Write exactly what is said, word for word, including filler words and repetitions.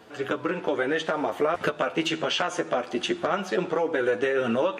Că Brâncovenești am aflat că participă șase participanți în probele de înot.